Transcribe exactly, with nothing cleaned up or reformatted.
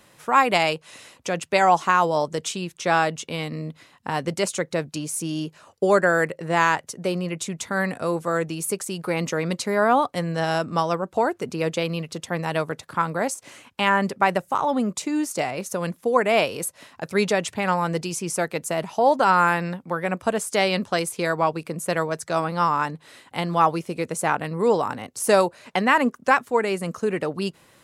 Friday, Judge Beryl Howell, the chief judge in uh, the District of D C, ordered that they needed to turn over the six E grand jury material in the Mueller report. The D O J needed to turn that over to Congress. And by the following Tuesday, so in four days, a three-judge panel on the D C Circuit said, hold on, we're going to put a stay in place here while we consider what's going on and while we figure this out and rule on it. So, and that that four days included a week